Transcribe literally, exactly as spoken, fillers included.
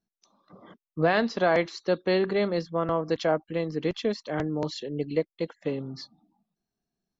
Vance writes, "The Pilgrim is one of Chaplin's richest and most enigmatic films".